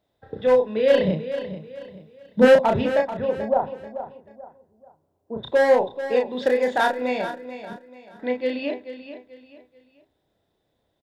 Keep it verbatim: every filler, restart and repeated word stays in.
जो मेल है वो अभी तक जो हुआ उसको एक दूसरे के साथ में रखने के लिए